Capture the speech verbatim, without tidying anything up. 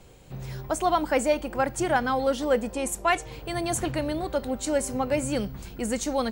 По словам хозяйки квартиры, она уложила детей спать и на несколько минут отлучилась в магазин, из-за чего